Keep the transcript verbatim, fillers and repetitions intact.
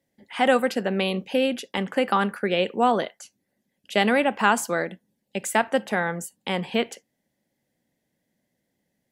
Head over to the main page and click on Create Wallet. Generate a password, accept the terms, and hit